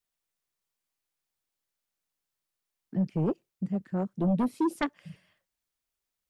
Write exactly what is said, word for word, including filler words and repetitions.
OK, d'accord. Donc deux fils.